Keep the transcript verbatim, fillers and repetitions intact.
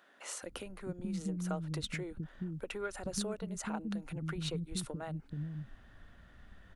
is a king who amuses himself, it is true, but who has had a sword in his hand and can appreciate useful men.